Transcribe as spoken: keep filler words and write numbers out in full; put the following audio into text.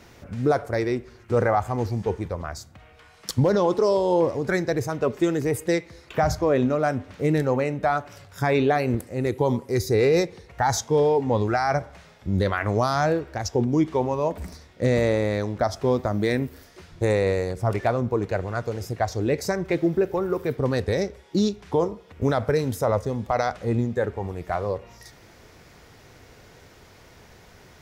Black Friday lo rebajamos un poquito más. Bueno, otro, otra interesante opción es este casco, el Nolan N noventa Highline N-Com S E, casco modular de manual, casco muy cómodo, eh, un casco también eh, fabricado en policarbonato, en este caso Lexan, que cumple con lo que promete, ¿eh? Y con una preinstalación para el intercomunicador.